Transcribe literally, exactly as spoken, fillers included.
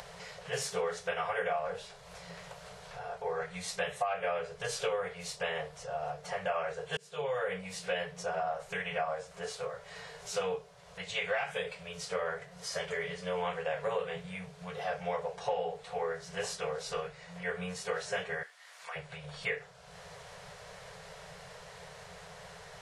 This store spent one hundred dollars, uh, or you spent five dollars at this store, and you spent uh, ten dollars at this store, and you spent uh, thirty dollars at this store. So the geographic convenience store center is no longer that relevant. You would have more of a pull towards this store, so your convenience store center might be here.